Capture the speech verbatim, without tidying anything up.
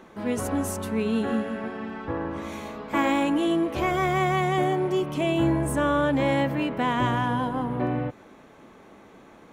Christmas tree, hanging candy canes on every bough.